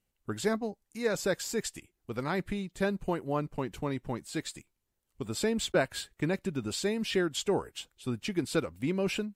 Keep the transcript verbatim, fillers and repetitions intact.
For example, E S X sixty with an I P ten dot one dot twenty dot sixty. With the same specs, connected to the same shared storage so that you can set up vMotion,